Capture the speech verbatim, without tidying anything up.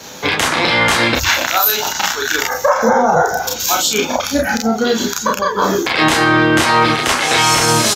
Надо идти пойдет. Машина.